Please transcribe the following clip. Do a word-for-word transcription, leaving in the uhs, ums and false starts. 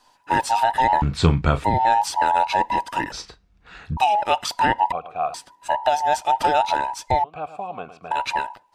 Herzlich willkommen zum Performance Manager Podcast. Der Experten-Podcast für Business Intelligence und Performance Management.